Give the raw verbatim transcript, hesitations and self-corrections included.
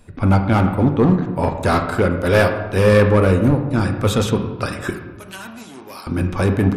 พนักงานของตนออกจากเขื่อนไปแล้วแต่บ่ได้โยกย้ายประชาชนไต่ขึ้นปัญหามีอยู่ว่าแม่นไผเป็น